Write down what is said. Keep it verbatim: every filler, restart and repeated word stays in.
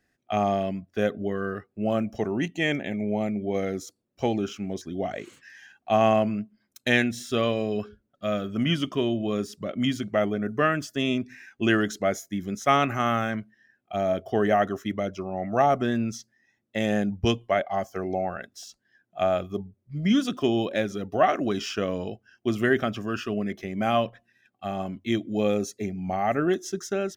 um, that were one Puerto Rican and one was Polish, mostly white. Um, and so uh, the musical was by, music by Leonard Bernstein, lyrics by Stephen Sondheim, uh, choreography by Jerome Robbins, and book by Arthur Lawrence. Uh, the musical as a Broadway show was very controversial when it came out. Um, it was a moderate success